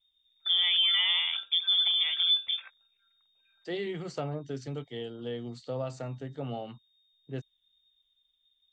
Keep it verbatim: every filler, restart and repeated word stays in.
Sí, justamente siento que le gustó bastante como